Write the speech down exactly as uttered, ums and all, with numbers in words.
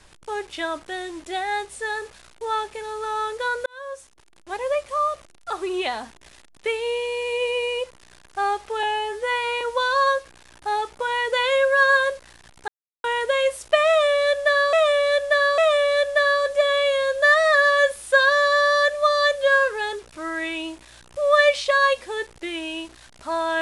for jumping, dancing, walking along on those, what are they called? Oh yeah, feet, up where they walk, up where they run, up where they spend all, spend all day in the sun, wandering free, wish I could be part